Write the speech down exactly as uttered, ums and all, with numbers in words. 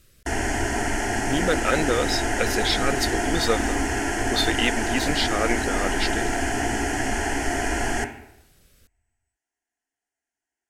Niemand anders als der Schadensverursacher muss für eben diesen Schaden geradestehen.